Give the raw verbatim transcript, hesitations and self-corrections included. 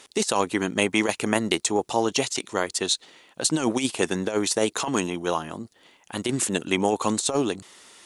This argument may be recommended to apologetic writers as no weaker than those they commonly rely on, and infinitely more consoling.